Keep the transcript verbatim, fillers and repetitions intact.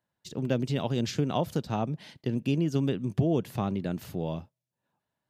um damit die auch ihren schönen Auftritt haben, dann gehen die so mit dem Boot, fahren die dann vor.